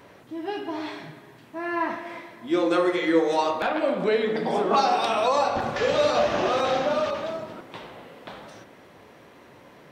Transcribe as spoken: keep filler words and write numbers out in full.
Give it back. back. You'll never get your wallet back. I'm gonna wait.